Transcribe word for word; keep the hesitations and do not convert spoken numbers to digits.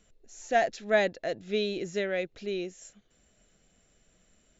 Set red at V zero, please.